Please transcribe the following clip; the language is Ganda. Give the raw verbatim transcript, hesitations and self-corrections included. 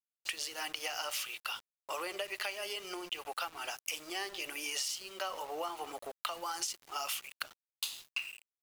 Switzerland ya Africa. Olw'endabika yayo ennungi okukamala, ennyanja eno yeesinga obuwanvu mu kukka wansi mu Africa.